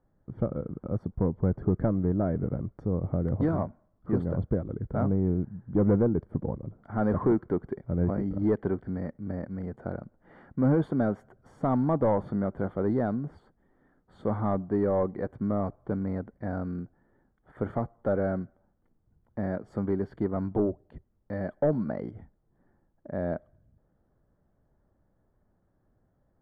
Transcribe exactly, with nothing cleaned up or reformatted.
alltså på, på ett Who Can Be Live-event så hörde jag honom. Ja. Just det. Och spela lite. Han är ju, jag blev väldigt förvånad. Han är sjukt duktig. Han är, han är jätteduktig med, med, med gitarren. Men hur som helst, samma dag som jag träffade Jens så hade jag ett möte med en författare eh, som ville skriva en bok eh, om mig. Eh,